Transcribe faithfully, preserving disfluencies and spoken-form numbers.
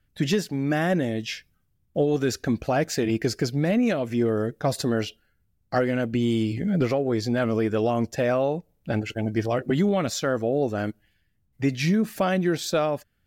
to just manage all this complexity, because because many of your customers are going to be, there's always inevitably the long tail, and there's going to be large, but you want to serve all of them. Did you find yourself